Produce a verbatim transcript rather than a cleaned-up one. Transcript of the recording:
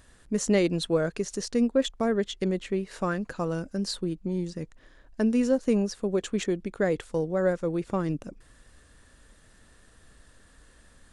Miss Naden's work is distinguished by rich imagery, fine colour, and sweet music, and these are things for which we should be grateful wherever we find them.